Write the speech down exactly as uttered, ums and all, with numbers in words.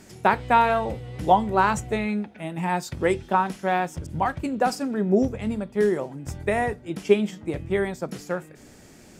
Tactile, long-lasting, and has great contrast. Marking doesn't remove any material. Instead, it changes the appearance of the surface.